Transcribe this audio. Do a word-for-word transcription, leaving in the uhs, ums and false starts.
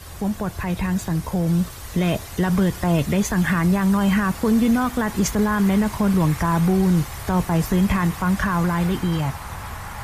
ความปลอดภัยทางสังคมและระเบิดแตกได้สังหารอย่างน้อยห้าคนอยู่นอกรัฐอิสลามในนครหลวงกาบูลต่อไปเชิญทานฟังข่าวรายละเอียด